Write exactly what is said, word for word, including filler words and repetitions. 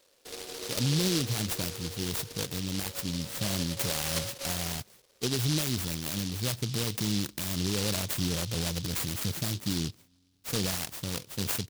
a million times thank you for your support during the Maxi Fan Drive. Uh, it was amazing, and it was record-breaking, and we owe it all to you, our beloved listeners. So thank you for that, for, for supporting